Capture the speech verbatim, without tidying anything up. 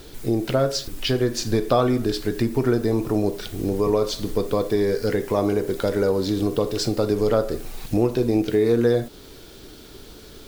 Intrați, cereți detalii despre tipurile de împrumut. Nu vă luați după toate reclamele pe care le auziți, nu toate sunt adevărate. Multe dintre ele